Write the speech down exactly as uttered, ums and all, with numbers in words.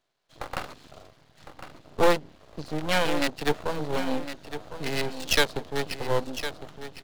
Ой, извиняюсь, у меня телефон звонит. И сейчас отвечу, ладно, сейчас отвечу.